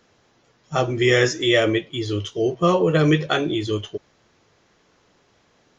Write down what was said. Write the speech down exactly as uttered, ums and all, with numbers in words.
Haben wir es eher mit isotroper oder mit anisotroper?